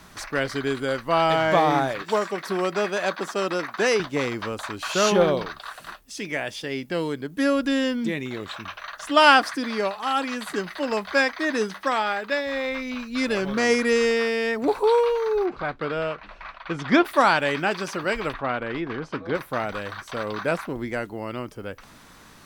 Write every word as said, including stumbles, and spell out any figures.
Discretion is advised. advised. Welcome to another episode of They Gave Us a Show. Show. She got Shay Doe in the building. Danny Yoshi. It's live studio audience in full effect. It is Friday. You done made it. Woohoo! Clap it up. It's Good Friday, not just a regular Friday either. It's a Good Friday. So that's what we got going on today.